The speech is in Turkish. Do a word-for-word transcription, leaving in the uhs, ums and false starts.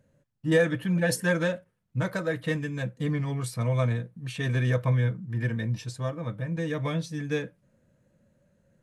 Diğer bütün derslerde ne kadar kendinden emin olursan ol, hani bir şeyleri yapamayabilirim endişesi vardı ama ben de yabancı dilde